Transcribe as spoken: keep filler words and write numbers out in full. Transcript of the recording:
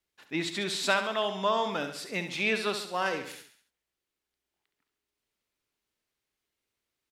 These two seminal moments in Jesus' life.